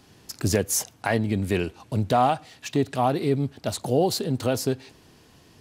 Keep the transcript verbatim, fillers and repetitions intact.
Gesetz einigen will. Und da steht gerade eben das große Interesse